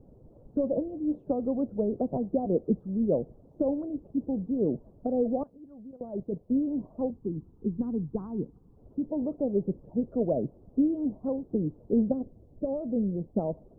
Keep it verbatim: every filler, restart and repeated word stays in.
So if any of you struggle with weight, like I get it, it's real. So many people do. But I want you to realize that being healthy is not a diet. People look at it as a takeaway. Being healthy is not starving yourself.